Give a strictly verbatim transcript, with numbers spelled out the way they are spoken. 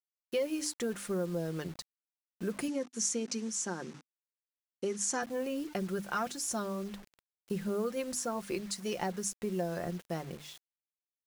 Here he stood for a moment, looking at the setting sun. Then suddenly, and without a sound, he hurled himself into the abyss below and vanished.